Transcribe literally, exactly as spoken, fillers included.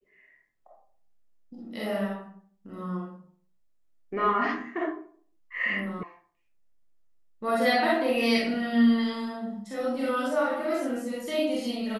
Eh, no, No, no. Boh, cioè, a parte che, mm, cioè, oddio, non lo so, perché poi sono situazioni che ti ci ritrovi